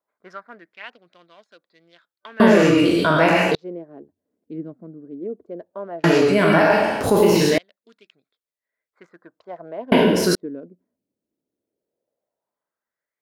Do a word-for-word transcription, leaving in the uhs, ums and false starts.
Les enfants de cadres ont tendance à obtenir en majorité un bac général et les enfants d'ouvriers obtiennent en majorité un bac professionnel ou technique. C'est ce que Pierre Merle, sociologue,